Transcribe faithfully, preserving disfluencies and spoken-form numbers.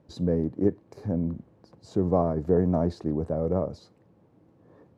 made, it can survive very nicely without us.